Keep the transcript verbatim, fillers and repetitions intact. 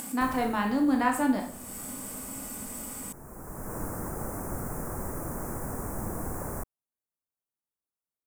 नाथाय मानो मोना जानो?